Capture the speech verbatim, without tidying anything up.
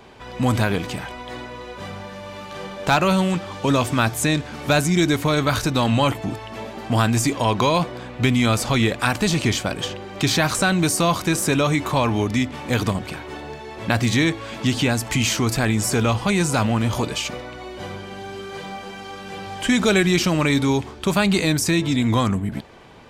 منتقل کرد. طراح اون اولاف مدسن وزیر دفاع وقت دانمارک بود، مهندسی آگاه به نیازهای ارتش کشورش که شخصاً به ساخت سلاحی کاربردی اقدام کرد. نتیجه یکی از پیشروترین سلاح‌های زمان خودش شد. توی گالری شماره دو تفنگ ام سه گیرینگان رو می‌بینید.